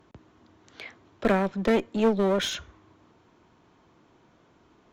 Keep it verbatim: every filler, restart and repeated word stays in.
правда и ложь